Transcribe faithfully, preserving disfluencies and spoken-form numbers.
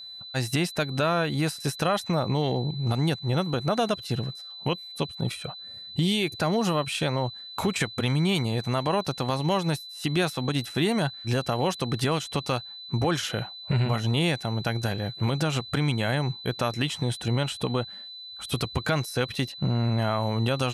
А здесь тогда, если страшно, ну, нет, не надо бояться, надо адаптироваться. Вот, собственно, и все. И к тому же вообще, ну, куча применений. Это, наоборот, это возможность себе освободить время для того, чтобы делать что-то большее, угу. важнее там и так далее. Мы даже применяем. Это отличный инструмент, чтобы что-то поконцептить. У меня даже